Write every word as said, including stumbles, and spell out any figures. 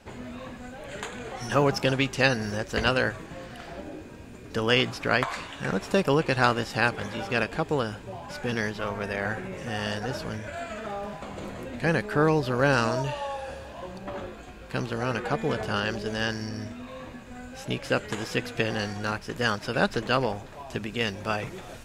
No, it's going to be ten. That's another delayed strike. Now let's take a look at how this happens. He's got a couple of spinners over there, and this one kind of curls around, comes around a couple of times, and then sneaks up to the six pin and knocks it down. So that's a double to begin by